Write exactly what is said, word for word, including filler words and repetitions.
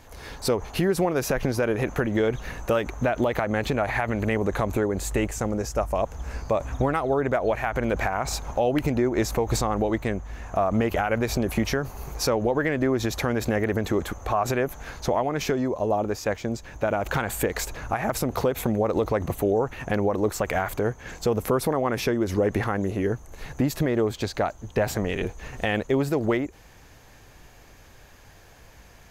So here's one of the sections that it hit pretty good. Like that, like I mentioned, I haven't been able to come through and stake some of this stuff up, but we're not worried about what happened in the past. All we can do is focus on what we can uh, make out of this in the future. So what we're gonna do is just turn this negative into a positive. So I wanna show you a lot of the sections that I've kind of fixed. I have some clips from what it looked like before and what it looks like after. So the first one I wanna show you is right behind me here. These tomatoes just got decimated, and it was the weight